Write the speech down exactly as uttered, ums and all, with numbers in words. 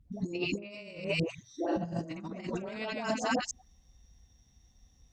Así que eh, lo tenemos dentro de la casa.